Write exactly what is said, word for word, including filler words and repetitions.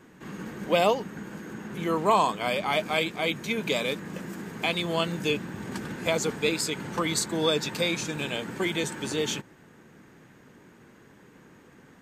Well, you're wrong. I, I, I, I do get it. Anyone that has a basic preschool education and a predisposition